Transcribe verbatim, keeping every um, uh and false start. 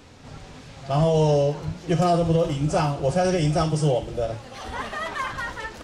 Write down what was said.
然后又看到这么多营帐，我猜这个营帐不是我们的。